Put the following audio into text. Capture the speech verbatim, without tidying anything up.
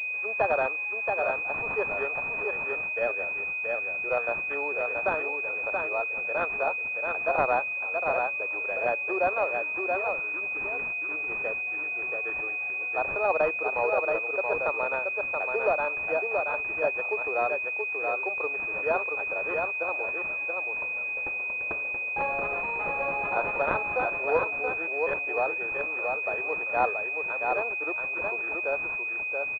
Integrant, integrant, associació, associació, belga, belga. Durant l'estiu de l'estany, del Festival d'Esperança, a Terrarà, a Terrarà, de Llobregat, durant el gat, durant el vint-i-sis, vint-i-set, vint-i-set de juny, per celebrar i promoure un cap de setmana de tolerància, activitatge cultural, cultural, compromís social, a través de la música, de la música. Esperança World Music Festival és un festival país musical, amb grans grups i solistes, solistes,